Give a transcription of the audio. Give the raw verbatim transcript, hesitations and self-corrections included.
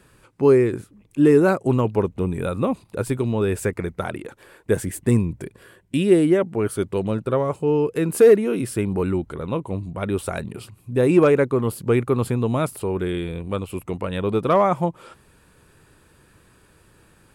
pues le da una oportunidad, ¿no? Así como de secretaria, de asistente. Y ella pues se toma el trabajo en serio y se involucra, ¿no? Con varios años. De ahí va a ir, a cono- va a ir conociendo más sobre, bueno, sus compañeros de trabajo.